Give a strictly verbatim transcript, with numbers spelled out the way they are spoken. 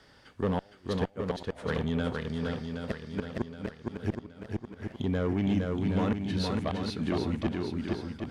We're going to we're going to we're going to take frame, you know, you know, you know, you know, you know, you know, we need, we want to just survive and do what we do, what we do, what we do.